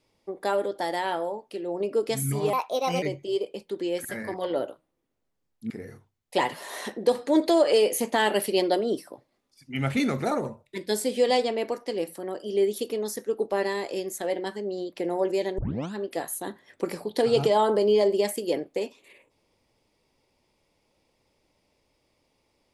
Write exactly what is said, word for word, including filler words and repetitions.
un cabro tarao que lo único que hacía No era repetir estupideces como creo, loro. no creo. Claro, dos puntos, eh, se estaba refiriendo a mi hijo. Me imagino, claro. Entonces yo la llamé por teléfono y le dije que no se preocupara en saber más de mí, que no volviera nunca más a mi casa, porque justo había Ajá. quedado en venir al día siguiente.